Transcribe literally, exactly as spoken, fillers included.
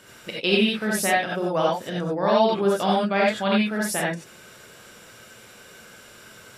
eighty percent of the wealth in the world was owned by twenty percent